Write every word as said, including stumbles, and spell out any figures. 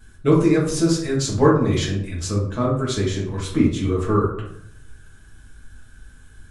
Note the emphasis and subordination in some conversation or speech you have heard.